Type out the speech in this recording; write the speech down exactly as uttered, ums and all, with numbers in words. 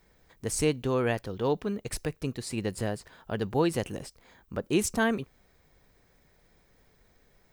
The said door rattled open, expecting to see the Zaz or the boys at least, but each time it